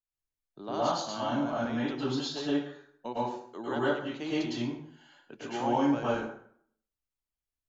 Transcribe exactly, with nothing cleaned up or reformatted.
Last time I made the mistake of replicating a drawing by